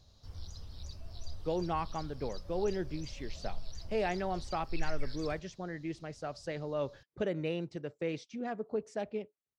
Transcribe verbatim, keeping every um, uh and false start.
Go knock on the door. Go introduce yourself. Hey, I know I'm stopping out of the blue. I just want to introduce myself, say hello, put a name to the face. Do you have a quick second?